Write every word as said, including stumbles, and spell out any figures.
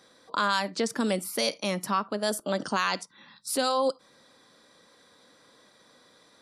uh, just come and sit and talk with us on Cloud. So